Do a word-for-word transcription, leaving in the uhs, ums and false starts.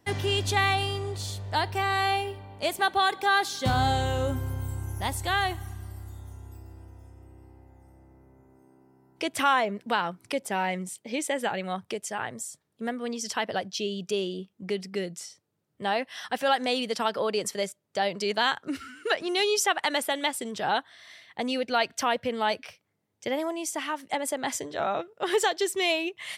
Key change. Okay, it's my podcast show. Let's go. Good time. Wow, good times. Who says that anymore? Good times. You remember when you used to type it like G D, good, good? No? I feel like maybe the target audience for this don't do that. But you know, you used to have M S N Messenger and you would like type in like, did anyone used to have M S N Messenger? Or is that just me?